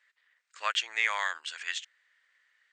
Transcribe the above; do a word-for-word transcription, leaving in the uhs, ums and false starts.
clutching the arms of his